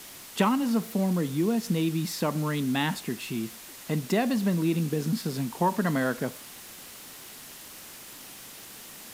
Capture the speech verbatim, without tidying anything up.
John is a former U S Navy submarine master chief, and Deb has been leading businesses in corporate America